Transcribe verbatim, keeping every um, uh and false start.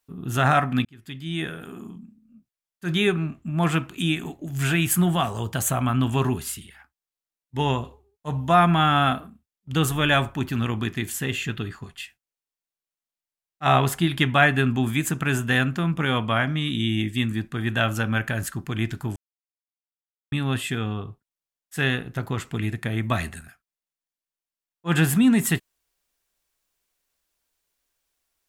загарбників, тоді, тоді може б, і вже існувала та сама Новоросія. Бо Обама дозволяв Путіну робити все, що той хоче. А оскільки Байден був віце-президентом при Обамі, і він відповідав за американську політику, зрозуміло, що це також політика і Байдена. Отже, зміниться